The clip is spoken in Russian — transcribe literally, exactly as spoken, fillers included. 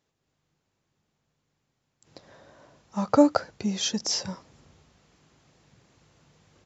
а как пишется